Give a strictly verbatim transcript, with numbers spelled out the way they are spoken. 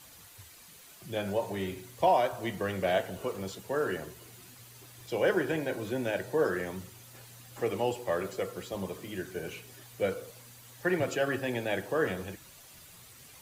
Then what we caught, we bring back and put in this aquarium. So everything that was in that aquarium, for the most part, except for some of the feeder fish, but pretty much everything in that aquarium had